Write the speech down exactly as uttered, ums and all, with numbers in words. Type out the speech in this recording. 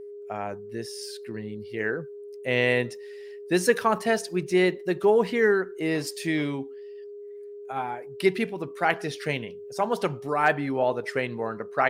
uh, this screen here. And this is a contest we did. The goal here is to uh, get people to practice training. It's almost to bribe you all to train more and to practice